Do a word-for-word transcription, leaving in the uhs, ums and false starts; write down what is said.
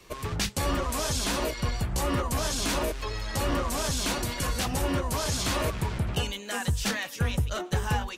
In and out of traffic, up the highway,